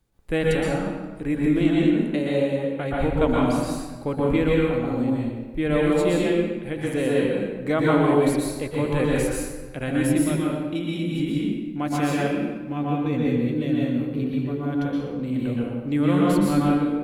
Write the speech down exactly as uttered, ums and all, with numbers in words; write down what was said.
Theta remain a hypocampus called Piero Amwe. Piero Uchien H Z gamma waves a cortex ranissima E E G machal mago bende ineno kinde ma ng'ato nindo. Neurons mag